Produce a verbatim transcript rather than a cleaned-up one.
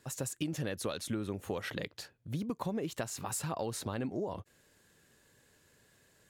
was das Internet so als Lösung vorschlägt. Wie bekomme ich das Wasser aus meinem Ohr?